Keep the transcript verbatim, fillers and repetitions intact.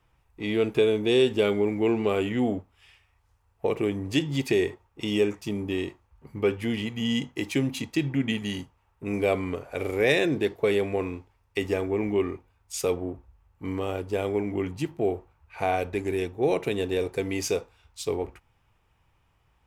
yontere nde jangol ngol ma yu hoto jejjite yeltinde mbajjuji ɗi e comci tedduɗi ɗi ngam rende koye mon e jangol ngol sabu ma jangol ngol jippo ha degré goto ñande alkamisa so waktu